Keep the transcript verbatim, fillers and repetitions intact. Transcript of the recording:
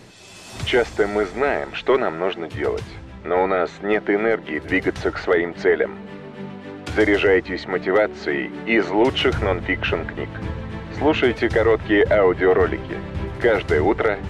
Часто мы знаем, что нам нужно делать, но у нас нет энергии двигаться к своим целям. Заряжайтесь мотивацией из лучших нон-фикшн книг. Слушайте короткие аудиоролики. Каждое утро